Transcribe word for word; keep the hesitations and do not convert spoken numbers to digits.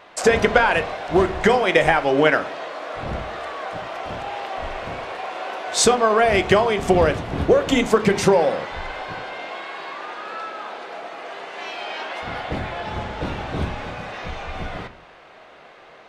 Think about it, we're going to have a winner. Summer Rae going for it, working for control.